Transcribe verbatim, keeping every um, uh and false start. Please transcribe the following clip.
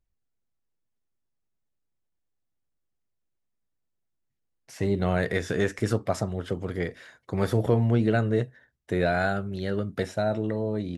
Sí, no, es, es que eso pasa mucho porque como es un juego muy grande, te da miedo empezarlo y